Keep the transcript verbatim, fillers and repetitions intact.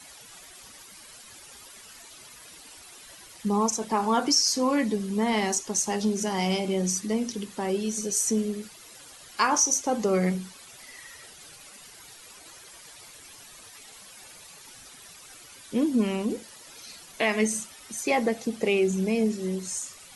Nossa, tá um absurdo, né? As passagens aéreas dentro do país, assim, assustador. Uhum. É, mas se é daqui três meses.